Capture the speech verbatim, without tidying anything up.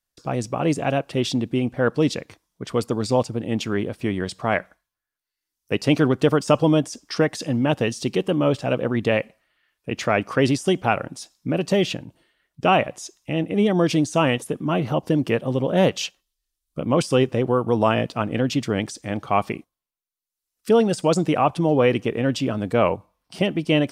by his body's adaptation to being paraplegic, which was the result of an injury a few years prior. They tinkered with different supplements, tricks, and methods to get the most out of every day. They tried crazy sleep patterns, meditation, diets, and any emerging science that might help them get a little edge. But mostly, they were reliant on energy drinks and coffee. Feeling this wasn't the optimal way to get energy on the go, Kent began